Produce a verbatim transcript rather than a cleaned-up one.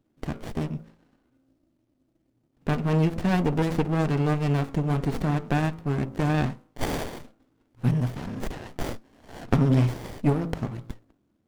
type thing. But when you've tried the blessed water long enough to want to start backward, that's when the fun starts. Only you're a poet.